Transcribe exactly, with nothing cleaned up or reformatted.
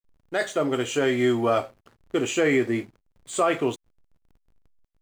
Next I'm going to show you uh, going to show you the cycles